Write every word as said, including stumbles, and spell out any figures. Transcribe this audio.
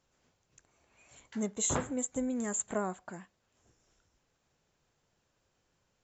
напиши вместо меня справка